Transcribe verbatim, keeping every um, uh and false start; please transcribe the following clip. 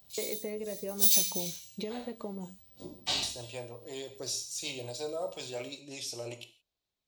E- Ese desgraciado me sacó. Yo no sé cómo. Te entiendo. Eh, pues sí, en ese lado, pues ya li- listo, la liquidez.